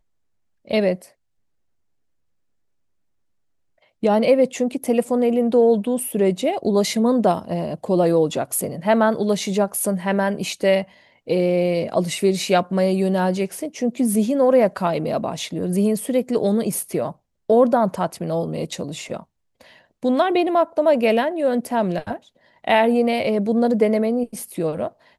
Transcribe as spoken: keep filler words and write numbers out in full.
Evet. Yani evet, çünkü telefon elinde olduğu sürece ulaşımın da e, kolay olacak senin. Hemen ulaşacaksın, hemen işte e, alışveriş yapmaya yöneleceksin. Çünkü zihin oraya kaymaya başlıyor. Zihin sürekli onu istiyor. Oradan tatmin olmaya çalışıyor. Bunlar benim aklıma gelen yöntemler. Eğer yine e, bunları denemeni istiyorum.